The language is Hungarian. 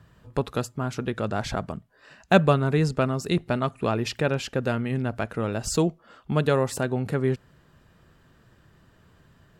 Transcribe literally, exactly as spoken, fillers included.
Podcast második adásában. Ebben a részben az éppen aktuális kereskedelmi ünnepekről lesz szó, Magyarországon kevés